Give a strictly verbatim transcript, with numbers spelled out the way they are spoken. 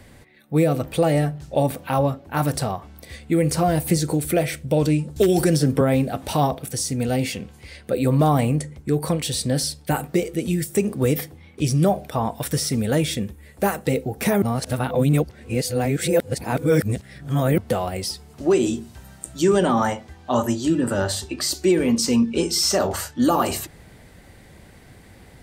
We are the player of our avatar. Your entire physical flesh, body, organs and brain are part of the simulation. But your mind, your consciousness, that bit that you think with, is not part of the simulation. That bit will carry us to that and dies. We, you and I, are the universe experiencing itself life.